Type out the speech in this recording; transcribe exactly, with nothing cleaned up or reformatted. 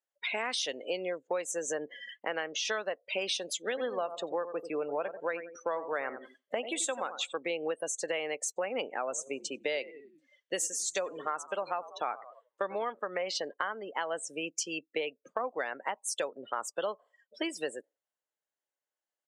passion in your voices, and, and I'm sure that patients really love to work with you, and what a great program. Thank you so much for being with us today and explaining L S V T Big. This is Stoughton Hospital Health Talk. For more information on the L S V T Big program at Stoughton Hospital, please visit